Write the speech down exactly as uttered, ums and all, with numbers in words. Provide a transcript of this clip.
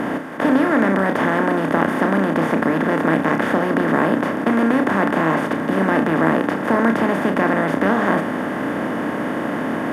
Can you remember a time when you thought someone you disagreed with might actually be right? In the new podcast, You Might Be Right, former Tennessee Governors Bill Huss